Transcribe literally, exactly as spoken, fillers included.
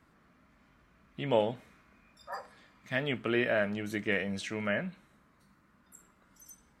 Imo, can you play a musical instrument?